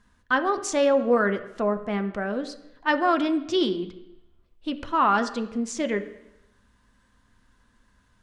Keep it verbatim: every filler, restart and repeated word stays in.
I won't say a word at Thorpe Ambrose. I won't indeed." He paused and considered.